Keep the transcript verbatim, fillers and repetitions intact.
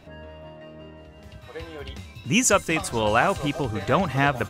These updates will allow people who don't have the